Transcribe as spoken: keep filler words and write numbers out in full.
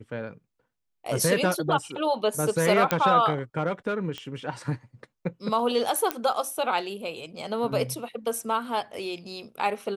فعلا. بس هي شيرين تا... صوتها بس حلو بس بس هي كشا... بصراحة ككاركتر مش مش احسن حاجة. ما هو للأسف ده أثر عليها، يعني أنا ما بقتش مم. بحب أسمعها، يعني عارف